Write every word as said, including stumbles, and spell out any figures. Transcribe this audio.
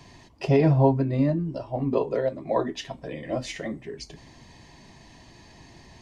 Kay Hovnanian, the home builder, and the mortgage company are no strangers to